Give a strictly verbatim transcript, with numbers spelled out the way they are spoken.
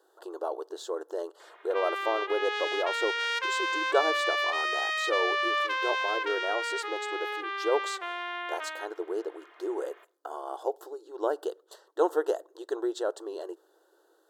talking about with this sort of thing. We had a lot of fun with it, but we also do some deep dive stuff on that. So if you don't mind your analysis mixed with a few jokes, that's kind of the way that we do it. Uh, hopefully you like it. Don't forget, you can reach out to me any